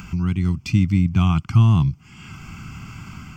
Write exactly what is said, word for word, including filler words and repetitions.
radio t v dot com.